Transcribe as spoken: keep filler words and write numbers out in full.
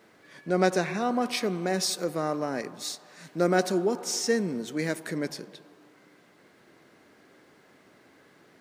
No matter how much a mess of our lives, no matter what sins we have committed,